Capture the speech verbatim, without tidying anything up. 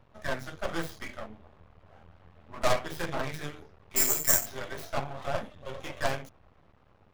Cancer का risk भी कम होगा। बुढ़ापे से ना ही सिर्फ केवल कैंसर का रिस्क कम होता है बल्कि कैंसर